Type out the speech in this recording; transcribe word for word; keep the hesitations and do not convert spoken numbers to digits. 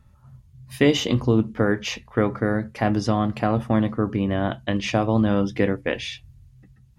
Fish include perch, croaker, cabezon, California corbina, and shovel-nosed gutterfish.